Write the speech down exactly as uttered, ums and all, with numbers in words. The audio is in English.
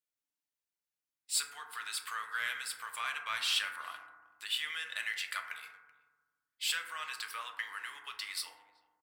Support for this program is provided by Chevron, the human energy company. Chevron is developing renewable diesel,